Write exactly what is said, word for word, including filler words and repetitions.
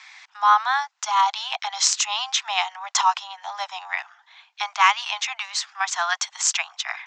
Mama, Daddy, and a strange man were talking in the living room, and Daddy introduced Marcella to the stranger.